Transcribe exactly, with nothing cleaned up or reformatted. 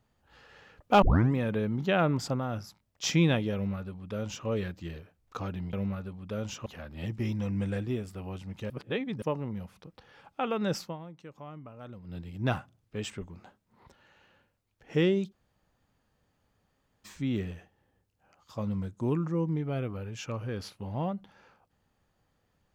بحث میاره، میگه مثلا از چین اگر اومده بودن شاید یه کاری می اومده بودن شاید یعنی بین المللی ازدواج میکرد خیلی اتفاقی میافتاد. الان اصفهان که خواهم بغلمونه دیگه، نه بهش بگونه پی فیه خانم گل رو میبره برای شاه اصفهان.